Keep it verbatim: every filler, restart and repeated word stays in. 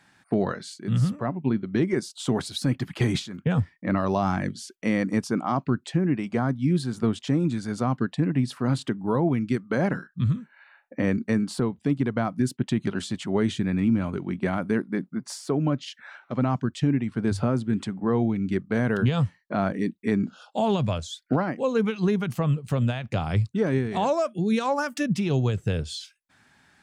for us. It's mm-hmm. probably the biggest source of sanctification yeah. in our lives. And it's an opportunity. God uses those changes as opportunities for us to grow and get better. Mm-hmm. And and so thinking about this particular situation, an email that we got, there, there it's so much of an opportunity for this husband to grow and get better. Yeah. Uh, in, in all of us. Right. Well, leave it leave it from from that guy. Yeah, yeah, yeah. All of, we all have to deal with this.